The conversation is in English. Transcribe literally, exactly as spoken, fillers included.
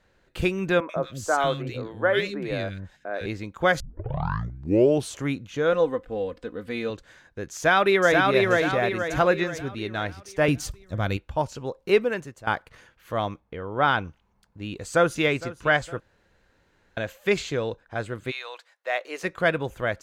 Kingdom of Saudi, Saudi Arabia, Arabia. Uh, is in question. Wall Street Journal report that revealed that Saudi Arabia, Saudi Arabia has shared Saudi intelligence Arabia, with the United Saudi States Arabia. about a possible imminent attack from Iran. The Associated, Associated Press, Press, an official has revealed there is a credible threat